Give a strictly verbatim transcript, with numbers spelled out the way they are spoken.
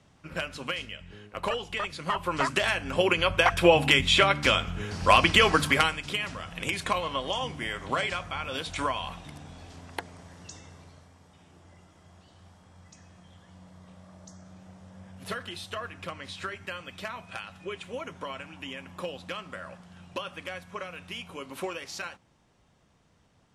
Pennsylvania. Now Cole's getting some help from his dad and holding up that twelve gauge shotgun. Robbie Gilbert's behind the camera, and he's calling a Longbeard right up out of this draw. The turkey started coming straight down the cow path, which would have brought him to the end of Cole's gun barrel. But the guys put out a decoy before they sat